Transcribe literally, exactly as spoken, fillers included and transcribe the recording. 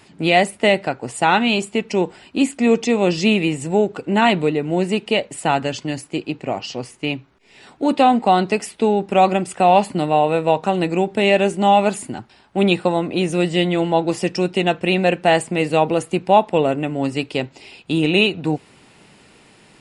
jeste, kako sami ističu, isključivo živi zvuk najbolje muzike sadašnjosti i prošlosti. U tom kontekstu programska osnova ove vokalne grupe je raznovrsna. U njihovom izvođenju mogu se čuti, na primer, pesme iz oblasti popularne muzike ili duhovne